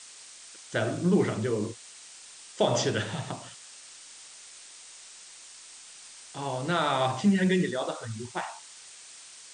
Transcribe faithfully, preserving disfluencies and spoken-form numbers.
在路上就放弃的。哦，那今天跟你聊得很愉快。